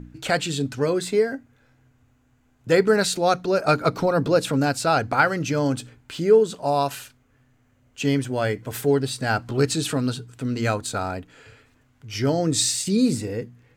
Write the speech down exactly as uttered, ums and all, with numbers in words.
catches and throws here. They bring a slot blitz, a, a corner blitz from that side. Byron Jones peels off James White before the snap, blitzes from the from the outside. Jones sees it,